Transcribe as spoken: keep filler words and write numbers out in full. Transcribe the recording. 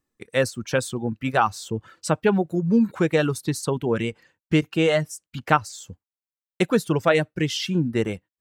è successo con Picasso, sappiamo comunque che è lo stesso autore perché è Picasso. E questo lo fai a prescindere